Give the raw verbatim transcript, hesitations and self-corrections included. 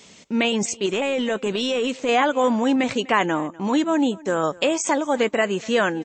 Me inspiré en lo que vi e hice algo muy mexicano, muy bonito, es algo de tradición.